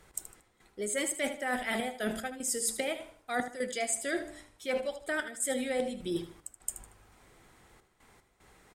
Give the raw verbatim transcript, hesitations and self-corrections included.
Les inspecteurs arrêtent un premier suspect, Arthur Jester, qui a pourtant un sérieux alibi.